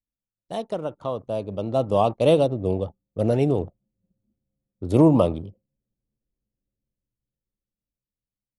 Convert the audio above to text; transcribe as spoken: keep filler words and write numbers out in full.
तय कर रखा होता है कि बंदा दुआ करेगा तो दूंगा, वरना नहीं दूंगा। तो जरूर मांगिए।